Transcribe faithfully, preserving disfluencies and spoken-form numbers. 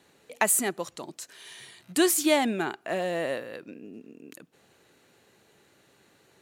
assez importante. Deuxième euh,